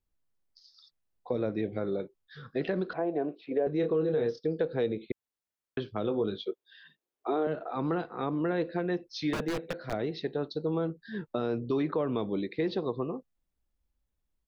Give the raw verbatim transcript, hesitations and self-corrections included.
কলা দিয়ে ভালো লাগে। এটা আমি খাইনি, আমি চিড়া দিয়ে কোনোদিন আইসক্রিমটা খাইনি। খেয়ে বেশ ভালো বলেছো। আর আমরা আমরা এখানে চিড়া দিয়ে একটা খাই, সেটা হচ্ছে তোমার আহ, দই কর্মা বলি, খেয়েছো কখনো?